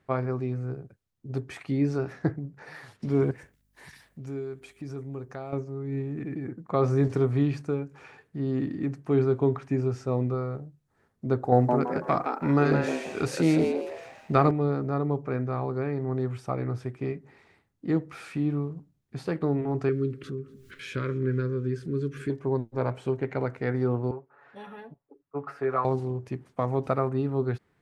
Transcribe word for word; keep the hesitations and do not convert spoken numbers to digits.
trabalho ali de, de pesquisa, de, de pesquisa de mercado e quase de entrevista e, e depois da concretização da, da compra. Epá, mas assim, dar uma, dar uma prenda a alguém no aniversário, não sei o quê, eu prefiro. Eu sei que não, não tem muito charme nem nada disso, mas eu prefiro perguntar à pessoa o que é que ela quer e eu dou, Uhum. do que ser algo tipo, pá, vou estar ali, vou gastar.